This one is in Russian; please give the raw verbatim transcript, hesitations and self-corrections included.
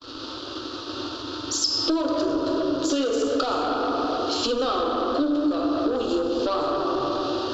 Спортинг ЦСКА. Финал Кубка УЕФА.